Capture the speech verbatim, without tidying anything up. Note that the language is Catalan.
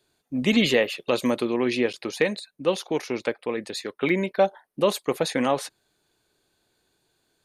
Dirigeix les metodologies docents dels cursos d'actualització clínica dels professionals sanitaris.